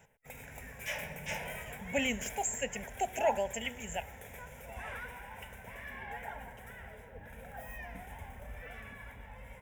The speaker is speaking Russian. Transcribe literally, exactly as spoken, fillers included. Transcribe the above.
Блин, что с этим? Кто трогал телевизор?